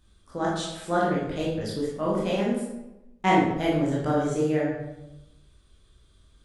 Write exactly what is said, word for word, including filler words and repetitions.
clutched fluttering papers with both hands, and the pen was above his ear.